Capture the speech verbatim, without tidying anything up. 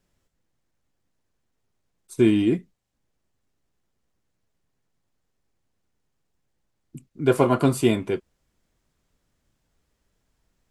Sí, de forma consciente.